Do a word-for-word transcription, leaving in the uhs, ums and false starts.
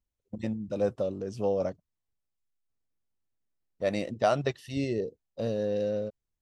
يومين ثلاثة ولا أسبوع وراجع. يعني أنت عندك في